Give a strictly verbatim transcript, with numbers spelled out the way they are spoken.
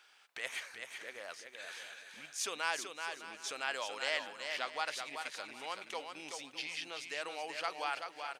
Pega, pega, pega essa. Pega essa. No dicionário, dicionário, no dicionário Aurélio, jaguara significa nome que alguns indígenas deram ao jaguar,